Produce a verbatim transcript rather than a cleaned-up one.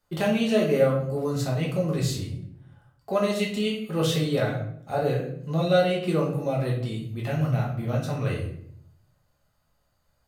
बिथांनि जायगायाव गुबुन सानै कंग्रेसि, क'निजेति र'सैया आरो नल्लारी किरण कुमार रेड्डी बिथांमोनहा बिबान सामलायो।